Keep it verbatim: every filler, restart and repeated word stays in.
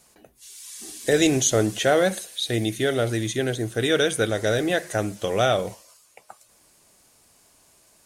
Edinson Chávez se inició en las divisiones inferiores de la Academia Cantolao.